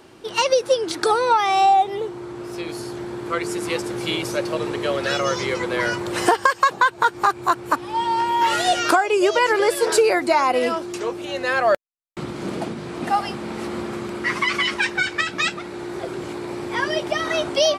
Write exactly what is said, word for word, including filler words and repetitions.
Everything's gone. Sue's, Cardi says he has to pee, so I told him to go in that R V over there. Cardi, you better listen to your daddy. Go pee in that R V. Kobe. Ellie, Ellie, pee.